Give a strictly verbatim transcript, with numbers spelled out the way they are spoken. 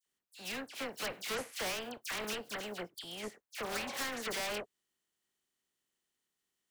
you can, like, just saying, I make money with ease three times a day